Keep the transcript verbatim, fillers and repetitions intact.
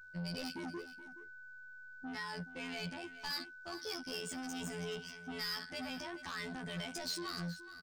नाक पे बैठा कान, ओके ओके समझी समझी, नाक पे बैठा कान पकड़ रहा चश्मा।